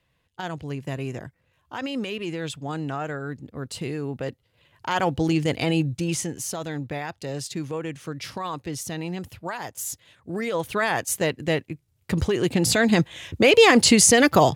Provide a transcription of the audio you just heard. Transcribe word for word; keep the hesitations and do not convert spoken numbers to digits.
I don't believe that either. I mean, maybe there's one nut or, or two, but I don't believe that any decent Southern Baptist who voted for Trump is sending him threats, real threats that, that completely concern him. Maybe I'm too cynical.